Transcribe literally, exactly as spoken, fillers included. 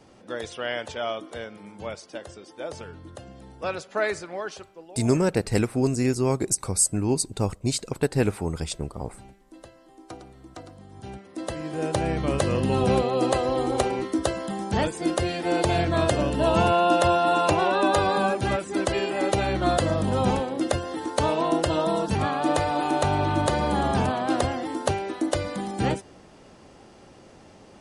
Grace Ranch out in West Texas Desert. Let us praise and worship the Lord. Die Nummer der Telefonseelsorge ist kostenlos und taucht nicht auf der Telefonrechnung auf.